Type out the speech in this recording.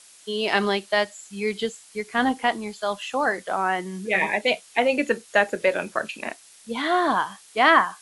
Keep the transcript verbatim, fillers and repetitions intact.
me, I'm like, that's you're just you're kind of cutting yourself short on Yeah, I think I think it's a that's a bit unfortunate. Yeah, yeah.